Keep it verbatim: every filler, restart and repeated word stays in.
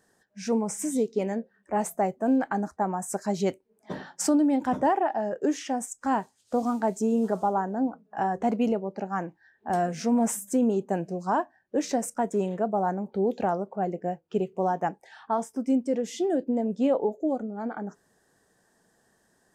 жұмыссыз екенін растайтын анықтамасы қажет. Сонымен қатар үш жасқа толғанға дейінгі баланың тәрбиелеп отырған жұмыс істемейтін тұлға үш жасқа дейінгі баланың туу туралы куәлігі керек болады. Ал студенттер үшін өтінімге оқу орнынан анықтамасы